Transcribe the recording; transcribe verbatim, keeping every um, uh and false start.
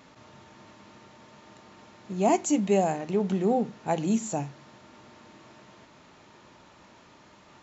я тебя люблю алиса